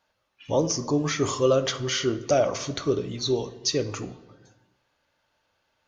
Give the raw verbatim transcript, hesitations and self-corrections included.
王子宫是荷兰城市代尔夫特的一座建筑。